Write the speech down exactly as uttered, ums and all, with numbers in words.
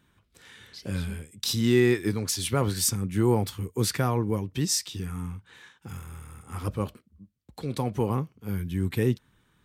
Euh, qui est et donc c'est super parce que c'est un duo entre Oscar World Peace qui est un, un, un rappeur contemporain euh, du U K